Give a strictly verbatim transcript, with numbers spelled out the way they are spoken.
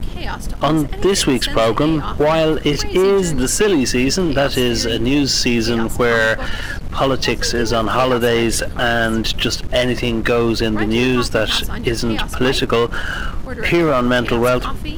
On this week's programme, while it is the silly season, that is a news season where politics is on holidays and just anything goes in the news that isn't political, here on Mental Wealth